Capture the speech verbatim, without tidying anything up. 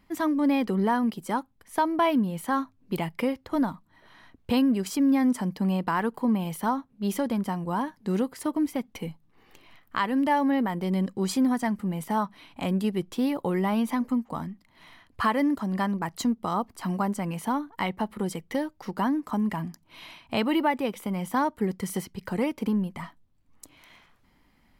성분의 놀라운 기적 썬바이미에서 미라클 토너, 백육십 년 전통의 마루코메에서 미소된장과 누룩소금 세트, 아름다움을 만드는 우신 화장품에서 앤듀뷰티 온라인 상품권, 바른 건강 맞춤법 정관장에서 알파 프로젝트 구강 건강, 에브리바디 엑센에서 블루투스 스피커를 드립니다.